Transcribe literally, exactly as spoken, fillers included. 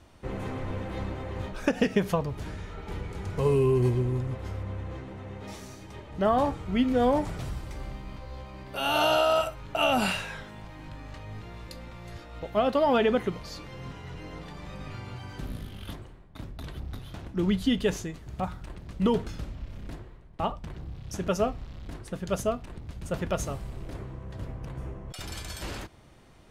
Pardon. Oh. Non? Oui, non? euh, euh. Bon, en attendant, on va aller battre le boss. Le wiki est cassé. Ah. Nope. Ah. C'est pas ça? Ça fait pas ça? Ça fait pas ça.